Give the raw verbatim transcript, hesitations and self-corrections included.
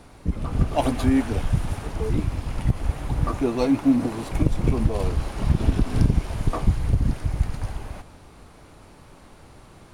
Ach, ein Tiger. Hat ja sein können, dass das Kissen schon da ist.